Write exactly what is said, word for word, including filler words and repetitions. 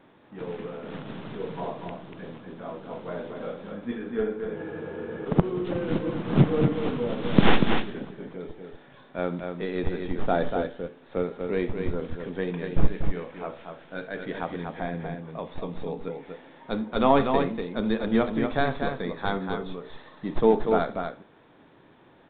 有呃有画画可以可以找找回来找找，这个这个这个。Um, um, it is, as you say, for, for, for reasons of convenience, if you have, have uh, if you have an impairment of some sort. Of, and, and I think, and, and you have to be careful, I think, how much you talk about